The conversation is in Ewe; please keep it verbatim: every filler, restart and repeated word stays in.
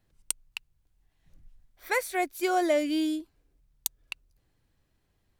Fesretiwo le ɣi.